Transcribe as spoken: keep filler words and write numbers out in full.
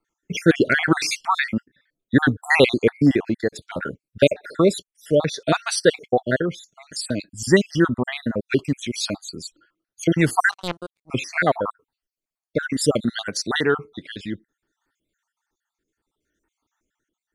For the Irish Spring, your day immediately gets better. That crisp, fresh, unmistakable Irish Spring scent zings your brain and awakens your senses. So when you finally get in the shower, thirty-seven minutes later, because you